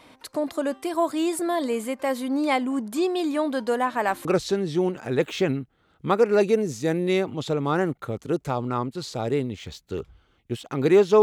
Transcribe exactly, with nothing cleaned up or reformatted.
Contre le terrorisme, les États-Unis allouent dix millions de dollars à la کانگریسن زیوٗن الیکشن مگر لگن زیننہِ مُسلمانن خٲطرٕ تھاونہٕ آمژٕ سارے نشستہٕ یُس انگریزو